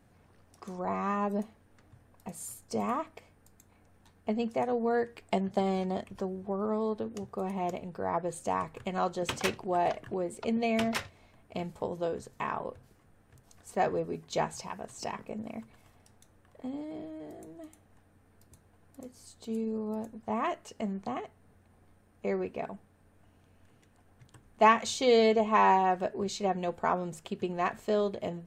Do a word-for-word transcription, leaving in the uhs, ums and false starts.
grab a stack. I think that'll work. And then the world will go ahead and grab a stack, and I'll just take what was in there and pull those out. So that way we just have a stack in there. And let's do that and that. There we go. That should have, we should have no problems keeping that filled, and